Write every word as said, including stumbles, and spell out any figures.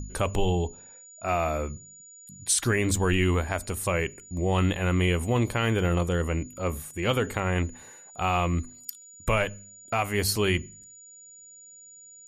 couple uh, screens where you have to fight one enemy of one kind and another of an, of the other kind. Um, but obviously,